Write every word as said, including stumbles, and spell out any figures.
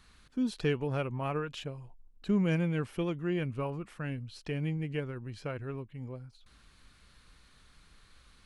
Sue's table had a moderate show. Two men in their filigree and velvet frames standing together beside her looking glass.